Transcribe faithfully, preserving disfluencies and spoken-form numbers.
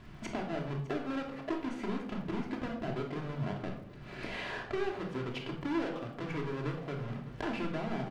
Ага, какой-то средством приступа поветренного. Плохо, девочки, плохо, пожалела Верховная. Ожидала.